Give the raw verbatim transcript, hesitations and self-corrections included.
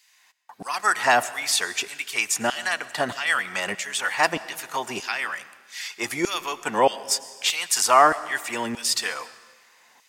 Robert Half research indicates nine out of ten hiring managers are having difficulty hiring. If you have open roles, chances are you're feeling this too.